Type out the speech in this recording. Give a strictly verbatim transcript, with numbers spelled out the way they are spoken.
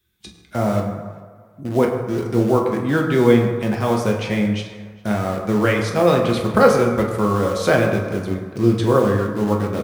uh, what the, the work that you're doing and how has that changed uh, the race, not only just for president, but for uh, Senate, as we alluded to earlier, the work of the